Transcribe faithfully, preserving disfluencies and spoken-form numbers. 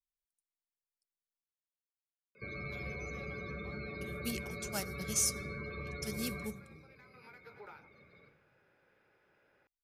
Louis-Antoine Bresson et Tony Bourbon.